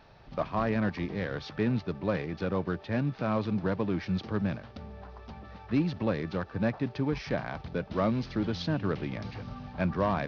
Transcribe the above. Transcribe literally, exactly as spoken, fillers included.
The high-energy air spins the blades at over ten thousand revolutions per minute. These blades are connected to a shaft that runs through the center of the engine and drives